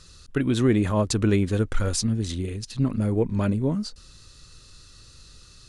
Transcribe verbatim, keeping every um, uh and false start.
but it was really hard to believe that a person of his years did not know what money was.